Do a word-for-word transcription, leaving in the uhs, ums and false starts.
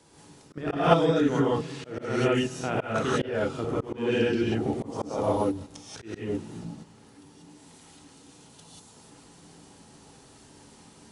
Mais avant d'aller plus loin, je vous invite à prier à notre modèle de Dieu pour comprendre sa parole. Priez.